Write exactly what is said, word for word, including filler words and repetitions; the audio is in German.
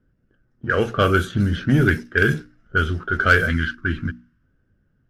Die Aufgabe ist ziemlich schwierig, gell? Versuchte Kai ein Gespräch mit